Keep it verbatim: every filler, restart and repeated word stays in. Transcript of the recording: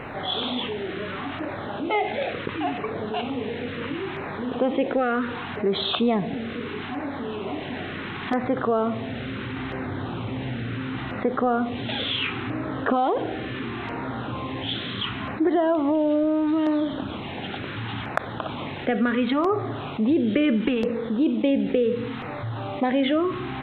Ça c'est quoi? Le chien. Ça c'est quoi? C'est quoi? Quoi? Bravo. T'as Marie-Jo? Dis bébé. Dis bébé. Marie-Jo?